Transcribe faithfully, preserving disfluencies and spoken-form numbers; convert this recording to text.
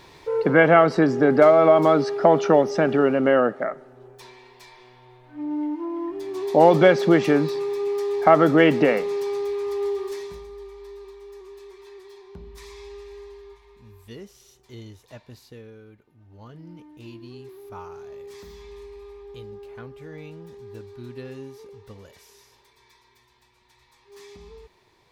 Tibet House is the Dalai Lama's cultural center in America. All best wishes. Have a great day. This is episode one eighty-five, Encountering the Buddha's Bliss.